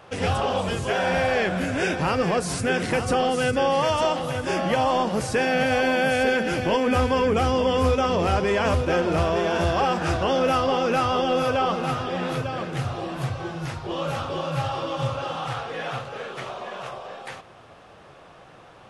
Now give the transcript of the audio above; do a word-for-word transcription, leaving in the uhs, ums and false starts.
هم حسن ختام ما یا حسین مولا مولا مولا ابی عبدالله مولا مولا مولا